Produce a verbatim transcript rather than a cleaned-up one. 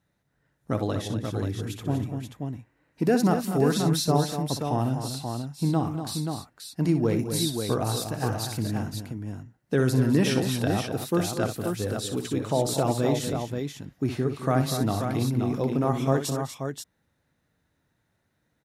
Revelation, Revelation verse twenty. Verse twenty. He does not force himself upon us. He knocks, he knocks, and he waits for us to ask him in. There is an initial step, the first step of this, which we call salvation. We hear Christ knocking, and we open our hearts